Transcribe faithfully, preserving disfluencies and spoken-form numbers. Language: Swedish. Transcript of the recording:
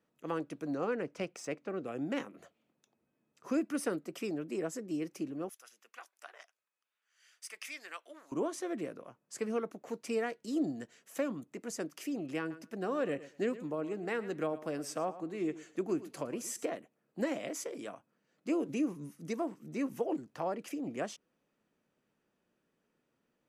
av entreprenörerna i techsektorn idag är män. sju procent är kvinnor och deras idéer till och med oftast lite plattare. Ska kvinnorna oroa sig över det då? Ska vi hålla på att kvotera in femtio procent kvinnliga entreprenörer när uppenbarligen män är bra på en sak och det är att gå ut och ta risker? Nej, säger jag. Det är, det är, det är, det är, det är våldtar det kvinnliga.